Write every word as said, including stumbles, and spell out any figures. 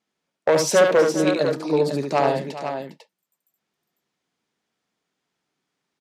or separately and closely timed.